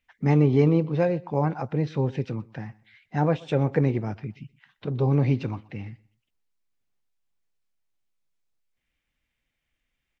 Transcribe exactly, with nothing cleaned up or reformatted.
मैंने ये नहीं पूछा कि कौन अपने सोर्स से चमकता है, यहाँ बस चमकने की बात हुई थी, तो दोनों ही चमकते हैं।